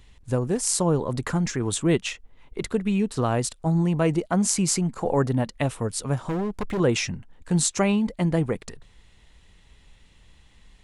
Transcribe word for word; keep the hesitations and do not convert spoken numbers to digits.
Though this soil of the country was rich, it could be utilized only by the unceasing coordinate efforts of a whole population, constrained and directed.